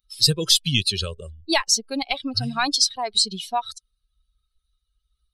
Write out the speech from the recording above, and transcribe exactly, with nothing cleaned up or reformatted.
Ze hebben ook spiertjes al dan? Ja, ze kunnen echt met hun handjes grijpen ze die vacht